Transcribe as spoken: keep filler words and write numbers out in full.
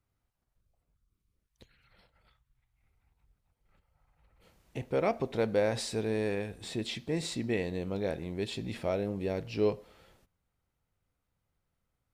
E però potrebbe essere, se ci pensi bene, magari invece di fare un viaggio